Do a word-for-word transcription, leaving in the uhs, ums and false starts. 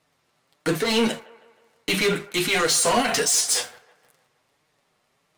But then, if you're, if you're a scientist,